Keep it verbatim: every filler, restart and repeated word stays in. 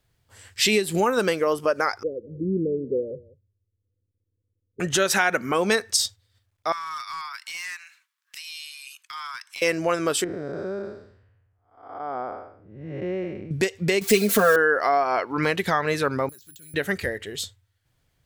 She is one of the main girls, but not like, the main girl. Just had a moment uh, uh, in the uh, in one of the most uh, big, big thing for uh, romantic comedies are moments between different characters.